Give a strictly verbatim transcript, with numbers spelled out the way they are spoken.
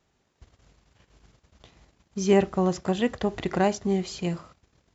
зеркало скажи кто прекраснее всех